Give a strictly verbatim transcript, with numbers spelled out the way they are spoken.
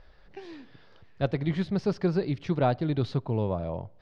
A tak když už jsme se skrze Ivču vrátili do Sokolova, jo,